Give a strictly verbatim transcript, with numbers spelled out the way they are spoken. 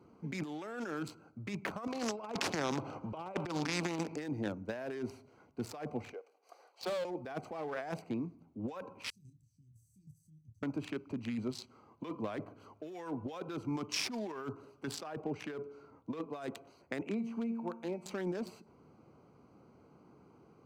be learners, becoming like him by believing in him. That is discipleship. So that's why we're asking, what should apprenticeship to Jesus look like? Or what does mature discipleship look like? And each week we're answering this